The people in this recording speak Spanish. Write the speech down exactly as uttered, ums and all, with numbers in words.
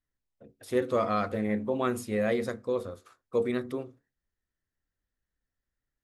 ¿cierto? A, a tener como ansiedad y esas cosas. ¿Qué opinas tú?